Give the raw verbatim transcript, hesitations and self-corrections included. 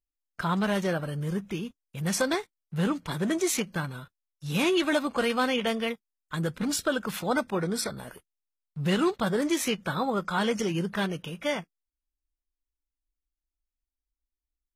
காமராஜர் அவரை நிறுத்தி, என்ன சொன்ன, வெறும் பதினஞ்சு சீட் தானா, ஏன் இவ்வளவு குறைவான இடங்கள், அந்த பிரின்சிபலுக்கு போன போடுன்னு சொன்னாரு. வெறும் பதினஞ்சு சீட் தான் உங்க காலேஜ்ல இருக்கான்னு கேட்க,